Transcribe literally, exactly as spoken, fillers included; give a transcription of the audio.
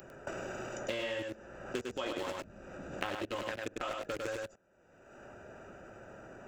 and this white one. I don't have to cut because